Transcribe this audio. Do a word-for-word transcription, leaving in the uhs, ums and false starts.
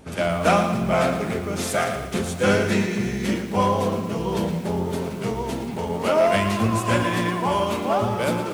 Down by the riverside, it's dirty for no more, no more. Well, it ain't steady for no more.